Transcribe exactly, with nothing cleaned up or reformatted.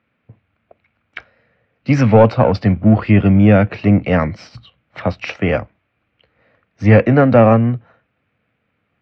Diese Worte aus dem Buch Jeremia klingen ernst, fast schwer. Sie erinnern daran,